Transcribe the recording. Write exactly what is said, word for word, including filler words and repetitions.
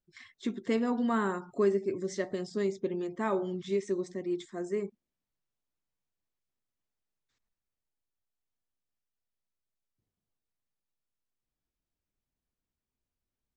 Tipo, teve alguma coisa que você já pensou em experimentar? Ou um dia você gostaria de fazer?